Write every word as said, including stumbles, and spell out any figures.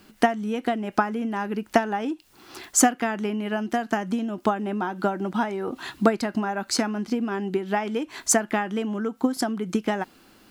लिएका नेपाली नागरिकतालाई सरकारले निरन्तरता दिनुपर्ने माग गर्नुभयो। बैठकमा रक्षा मन्त्री मानवीर राईले सरकारले मुलुकको समृद्धिका